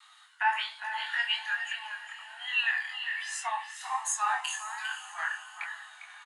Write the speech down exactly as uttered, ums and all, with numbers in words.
Paris, Méridor, mille huit cent trente-cinq, deux vol.